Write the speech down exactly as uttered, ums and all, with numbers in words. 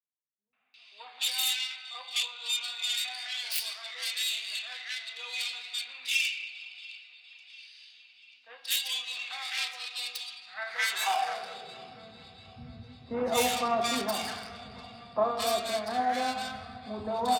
في أوقاتها. قال تعالى متوحدا